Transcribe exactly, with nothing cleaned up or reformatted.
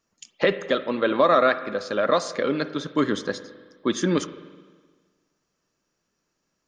Hetkel on veel vara rääkida selle raske õnnetuse põhjustest, kuid sündmus